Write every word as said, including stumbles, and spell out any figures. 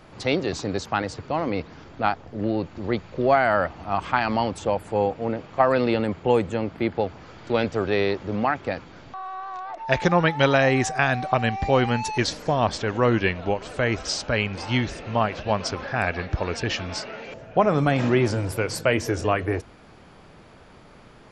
Changes in the Spanish economy that would require uh, high amounts of uh, un currently unemployed young people to enter the, the market. Economic malaise and unemployment is fast eroding what faith Spain's youth might once have had in politicians. One of the main reasons that spaces like this